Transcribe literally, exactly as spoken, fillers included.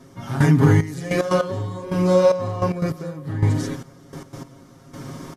I'm breezing along, along with the breeze.